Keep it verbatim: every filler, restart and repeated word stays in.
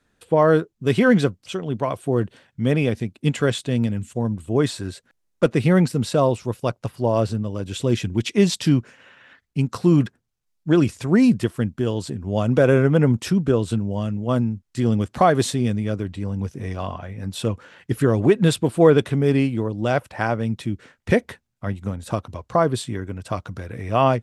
Far, the hearings have certainly brought forward many, I think, interesting and informed voices, but the hearings themselves reflect the flaws in the legislation, which is to include really three different bills in one, but at a minimum two bills in one, one dealing with privacy and the other dealing with A I. And so if you're a witness before the committee, you're left having to pick, are you going to talk about privacy? Are you going to talk about A I?